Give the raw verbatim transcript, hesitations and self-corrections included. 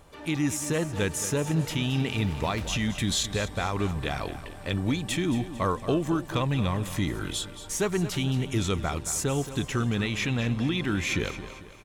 It is said that seventeen invites you to step out of doubt, and we too are overcoming our fears. seventeen is about self-determination and leadership.